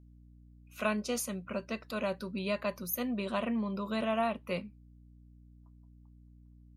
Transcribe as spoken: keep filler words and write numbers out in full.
Frantsesen protektoratu bilakatu zen Bigarren Mundu Gerrara arte.